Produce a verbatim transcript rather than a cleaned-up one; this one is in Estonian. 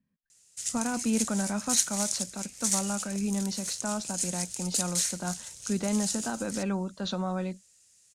Vara piirkonna rahvas kavatseb Tartu vallaga ühinemiseks taas läbirääkimisi alustada, kuid enne seda peab elu uutes omavalitsustes